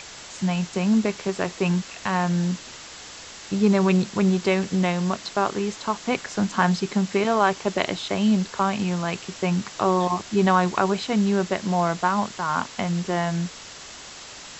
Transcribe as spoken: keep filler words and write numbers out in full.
fascinating because I think, um, you know, when when you don't know much about these topics, sometimes you can feel like a bit ashamed, can't you? Like you think, oh, you know, I, I wish I knew a bit more about that. And um,